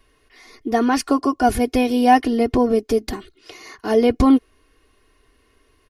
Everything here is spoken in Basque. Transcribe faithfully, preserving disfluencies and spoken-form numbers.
Damaskoko kafetegiak lepo beteta, Alepon